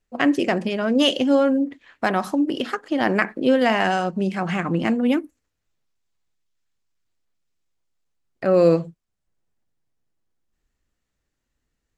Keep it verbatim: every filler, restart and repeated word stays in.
ăn chị cảm thấy nó nhẹ hơn và nó không bị hắc hay là nặng như là mì hảo hảo mình ăn đâu nhá. Ừ.